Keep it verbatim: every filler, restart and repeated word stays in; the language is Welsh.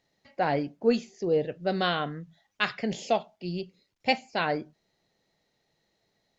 gweithwyr fy mam ac yn llogi pethau